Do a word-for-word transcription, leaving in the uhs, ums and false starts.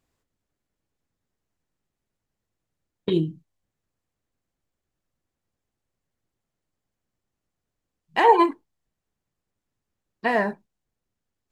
Sim. É, é.